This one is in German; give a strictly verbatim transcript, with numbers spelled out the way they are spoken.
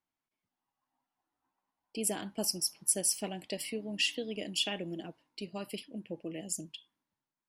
Dieser Anpassungsprozess verlangt der Führung schwierige Entscheidungen ab, die häufig unpopulär sind.